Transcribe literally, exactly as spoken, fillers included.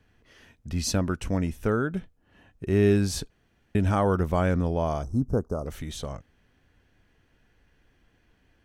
December twenty-third is in Howard of I Am the Law. He picked out a few songs.